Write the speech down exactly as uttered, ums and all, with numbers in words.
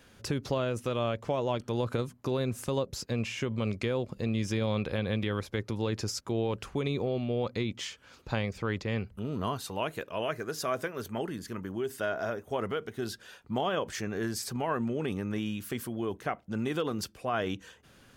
Two players that I quite like the look of, Glenn Phillips and Shubman Gill in New Zealand and India respectively, to score twenty or more each, paying three ten. Mm, nice, I like it. I like it. This I think this multi is going to be worth uh, uh, quite a bit, because my option is tomorrow morning in the FIFA World Cup, the Netherlands play